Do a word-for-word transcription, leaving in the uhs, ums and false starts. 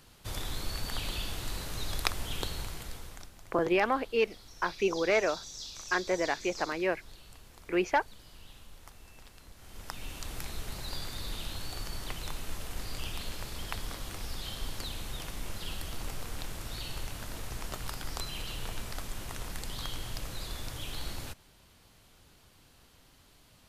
Podríamos ir a Figureros antes de la fiesta mayor. ¿Luisa?